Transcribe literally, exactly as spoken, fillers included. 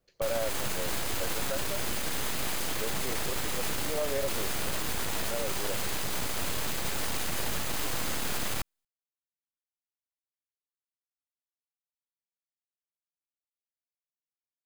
para cuando se tanta, creo que creo que no sé si va a haber una verdura.